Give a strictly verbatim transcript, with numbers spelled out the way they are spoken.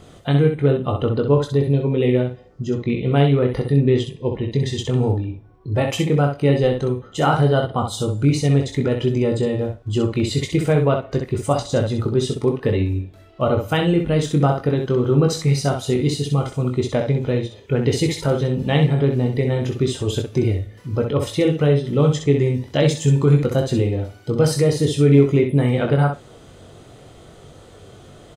Android twelve out of the box देखने को मिलेगा, जो कि M I you I thirteen based operating system होगी। बैटरी की बात किया जाए तो चार हज़ार पाँच सौ बीस एम एच की बैटरी दिया जाएगा, जो कि पैंसठ वाट तक की फास्ट चार्जिंग को भी सपोर्ट करेगी। और अब फाइनली प्राइस की बात करें तो रूमर्स के हिसाब से इस स्मार्टफोन की स्टार्टिंग प्राइस छब्बीस हज़ार नौ सौ निन्यानवे रुपीस हो सकती है, बट ऑफिशियल प्राइस लॉन्च के दिन तेईस जून को ही पता चलेगा। तो बस गाइस इस वीडियो के लिए इतना ही। अगर आप